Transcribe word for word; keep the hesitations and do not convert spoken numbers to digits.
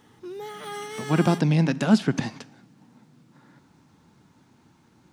But what about the man that does repent?